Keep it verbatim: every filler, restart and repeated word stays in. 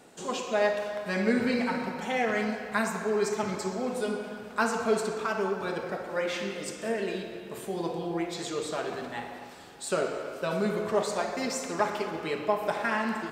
Squash player, they're moving and preparing as the ball is coming towards them, as opposed to paddle where the preparation is early before the ball reaches your side of the net. So they'll move across like this, the racket will be above the hand,